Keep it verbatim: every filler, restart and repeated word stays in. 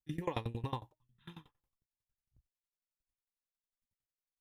이걸 아는구나.